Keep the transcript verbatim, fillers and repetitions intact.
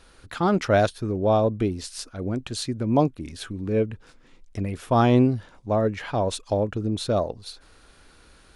In contrast to the wild beasts, I went to see the monkeys who lived in a fine, large house all to themselves.